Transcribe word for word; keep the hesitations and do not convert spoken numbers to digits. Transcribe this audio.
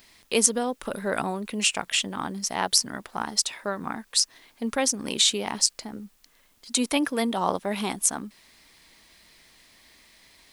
Isabel put her own construction on his absent replies to her remarks, and presently she asked him, "Did you think Lynde Oliver handsome?"